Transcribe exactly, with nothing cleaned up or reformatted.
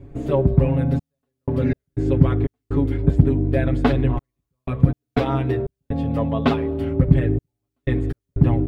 So rolling the over so I can recoup this loot that I'm spending. I put divine intention on my life. Repent, sins, don't